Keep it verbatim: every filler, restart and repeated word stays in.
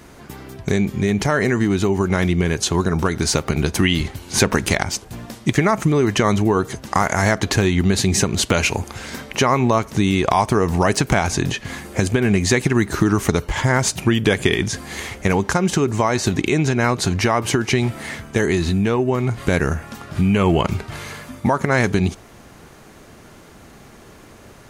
And the entire interview is over ninety minutes, so we're going to break this up into three separate casts. If you're not familiar with John's work, I, I have to tell you, you're missing something special. John Luck, the author of Rites of Passage, has been an executive recruiter for the past three decades, and when it comes to advice of the ins and outs of job searching, there is no one better. No one. Mark and I have been